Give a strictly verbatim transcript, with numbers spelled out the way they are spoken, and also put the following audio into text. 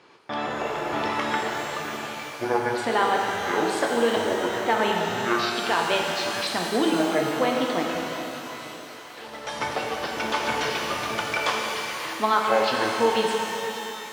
Salamat sa ulo ng utot. Tama yun. Ikabe ng Hulyo twenty twenty. Mga COVID